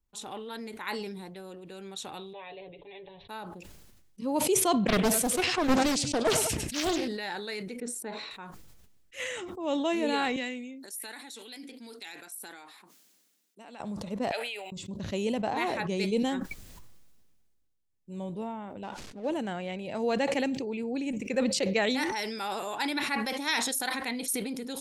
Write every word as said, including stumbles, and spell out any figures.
ما شاء الله نتعلم هدول، ودول ما شاء الله عليها بيكون عندها صبر. هو في صبر بس صحة مفيش خلاص. لا الله يديك الصحة. والله انا هي يعني الصراحة شغلانتك متعبة الصراحة. لا لا متعبة قوي ومش متخيلة ما بقى جاي لنا حبيتها. الموضوع. لا ولا انا يعني، هو ده كلام تقوليه لي انت كده بتشجعيني؟ لا ما- انا ما حبيتهاش الصراحة، كان نفسي بنتي